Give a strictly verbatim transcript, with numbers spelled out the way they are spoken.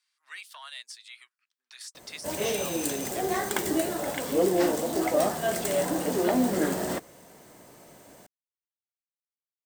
refinance it, you could, the statistics show.